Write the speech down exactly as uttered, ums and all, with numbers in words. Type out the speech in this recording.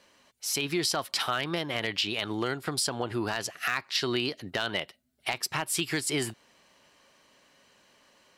Save yourself time and energy and learn from someone who has actually done it. Expat Secrets is